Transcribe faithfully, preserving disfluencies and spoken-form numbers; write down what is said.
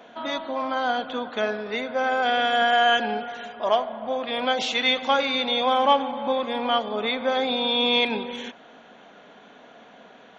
ربكما تكذبان رب المشرقين ورب المغربين